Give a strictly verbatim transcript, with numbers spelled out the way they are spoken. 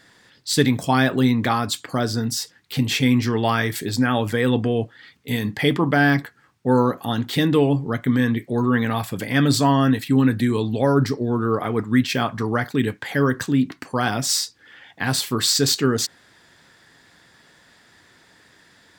Sitting quietly in God's presence can change your life is now available in paperback or on Kindle. Recommend ordering it off of Amazon. If you want to do a large order, I would reach out directly to Paraclete Press. Ask for Sister